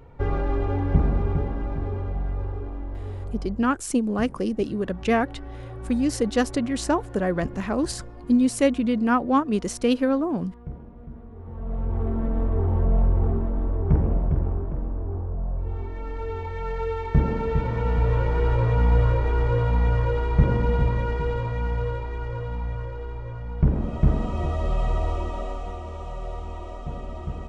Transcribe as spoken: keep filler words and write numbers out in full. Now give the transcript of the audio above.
It did not seem likely that you would object, for you suggested yourself that I rent the house, and you said you did not want me to stay here alone.